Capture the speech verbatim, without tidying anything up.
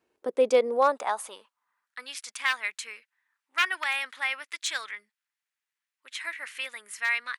But they didn't want Elsie, and used to tell her to run away and play with the children, which hurt her feelings very much.